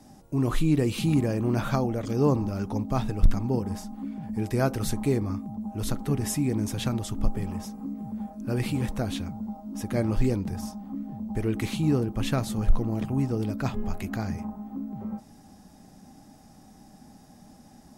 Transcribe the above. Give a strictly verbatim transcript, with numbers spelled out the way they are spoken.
Uno gira y gira en una jaula redonda al compás de los tambores. El teatro se quema, los actores siguen ensayando sus papeles. La vejiga estalla, se caen los dientes, pero el quejido del payaso es como el ruido de la caspa que cae.